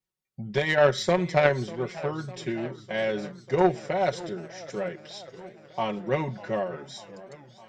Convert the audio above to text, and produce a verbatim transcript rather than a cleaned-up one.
They are sometimes referred to as "Go Faster" stripes on road cars.